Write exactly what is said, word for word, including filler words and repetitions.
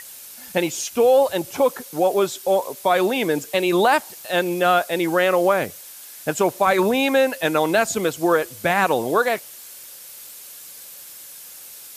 And he stole and took what was Philemon's, and he left and uh, and he ran away. And so Philemon and Onesimus were at battle. And we're going to